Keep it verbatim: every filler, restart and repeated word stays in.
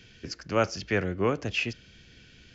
двадцать первый год, очистка.